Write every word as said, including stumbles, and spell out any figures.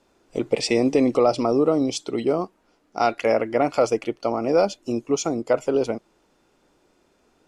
El presidente Nicolás Maduro instruyó a crear granjas de criptomonedas incluso en cárceles venezolanas.